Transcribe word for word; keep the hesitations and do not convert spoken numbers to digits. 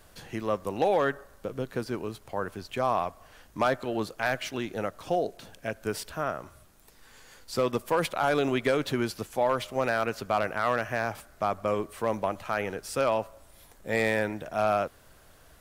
he loved the Lord, but because it was part of his job. Michael was actually in a cult at this time. So the first island we go to is the farthest one out. It's about an hour and a half by boat from Bantayan itself. And uh,